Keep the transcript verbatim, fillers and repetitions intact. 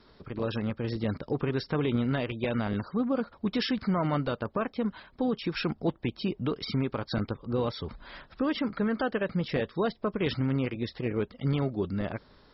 Предложение президента о предоставлении на региональных выборах утешительного мандата партиям, получившим от пяти до семи процентов голосов. Впрочем, комментаторы отмечают, власть по-прежнему не регистрирует неугодные